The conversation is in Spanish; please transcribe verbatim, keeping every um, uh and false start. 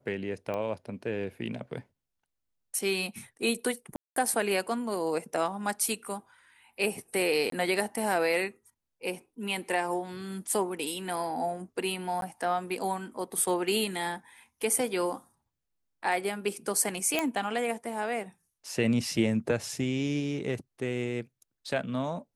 peli estaba bastante fina, pues. Sí, y tú, por casualidad, cuando estabas más chico, este, ¿no llegaste a ver es- mientras un sobrino o un primo estaban vi- un- o tu sobrina, qué sé yo, hayan visto Cenicienta? ¿No la llegaste a ver? Cenicienta sí, este, o sea, no.